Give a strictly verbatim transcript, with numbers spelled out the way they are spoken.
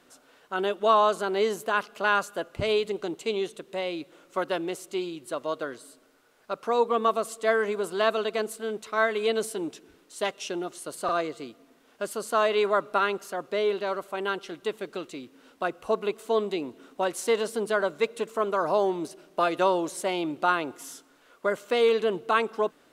And it was and is that class that paid and continues to pay for the misdeeds of others. A programme of austerity was levelled against an entirely innocent section of society, a society where banks are bailed out of financial difficulty by public funding, while citizens are evicted from their homes by those same banks, where failed and bankrupt